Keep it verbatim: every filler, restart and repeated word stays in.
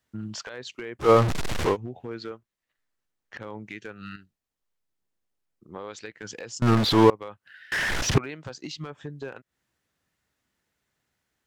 'n Skyscraper oder Hochhäuser. Keine Ahnung, geht dann mal was Leckeres essen und so, aber das Problem, was ich immer finde an